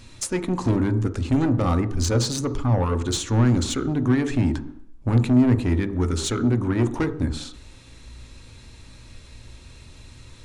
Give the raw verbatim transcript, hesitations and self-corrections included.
They concluded that the human body possesses the power of destroying a certain degree of heat when communicated with a certain degree of quickness.